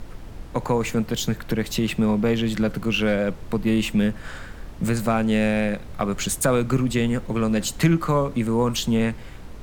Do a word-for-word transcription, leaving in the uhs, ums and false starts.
okołoświątecznych, które chcieliśmy obejrzeć, dlatego że podjęliśmy wyzwanie, aby przez cały grudzień oglądać tylko i wyłącznie